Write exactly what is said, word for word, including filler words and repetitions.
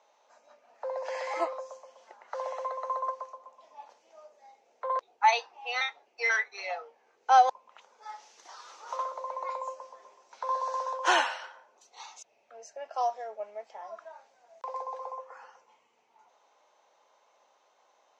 I can't hear you. Oh. I'm just gonna call her one more time.